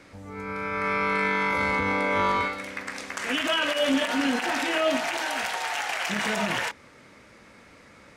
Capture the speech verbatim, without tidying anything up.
Anybody in that?